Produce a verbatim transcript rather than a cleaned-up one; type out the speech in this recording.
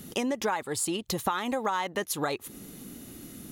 in the driver's seat to find a ride that's right.